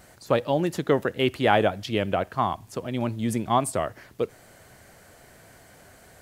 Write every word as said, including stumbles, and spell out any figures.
So I only took over A P I dot G M dot com, so anyone using OnStar. But